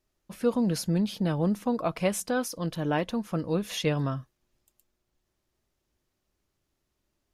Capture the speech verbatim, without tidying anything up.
Aufführung des Münchner Rundfunkorchesters unter Leitung von Ulf Schirmer.